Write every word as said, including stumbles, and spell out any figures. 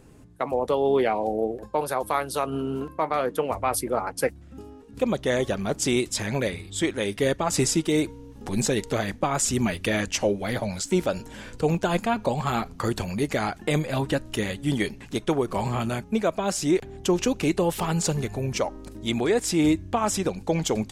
咁我都有幫手翻新翻翻去中華巴士個顏色。今日嘅人物誌請嚟雪梨嘅巴士司機，本身亦都係巴士迷嘅曹偉雄 Stephen， 同大家講下佢同呢架 M L 一 嘅淵源，亦都會講下啦呢架巴士做咗幾多翻新嘅工作，而每一次巴士同公眾